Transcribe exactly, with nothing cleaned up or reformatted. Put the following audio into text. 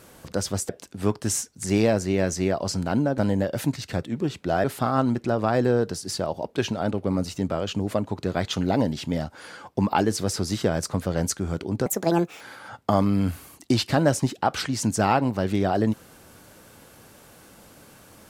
Das, was wirkt, ist sehr, sehr, sehr auseinander. Dann in der Öffentlichkeit übrig bleiben. Fahren mittlerweile, das ist ja auch optisch ein Eindruck, wenn man sich den Bayerischen Hof anguckt, der reicht schon lange nicht mehr, um alles, was zur Sicherheitskonferenz gehört, unterzubringen. Ähm, ich kann das nicht abschließend sagen, weil wir ja alle nicht